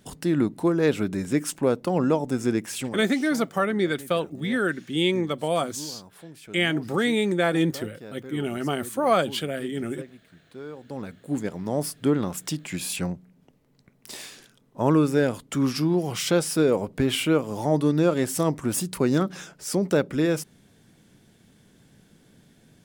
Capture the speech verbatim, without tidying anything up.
porter le collège des exploitants lors des élections. And I think there was a part of me that felt weird being the boss and bringing that into it. Like, you know, am I a fraud? Should I, you know... dans la gouvernance de l'institution. En Lozère, toujours, chasseurs, pêcheurs, randonneurs et simples citoyens sont appelés à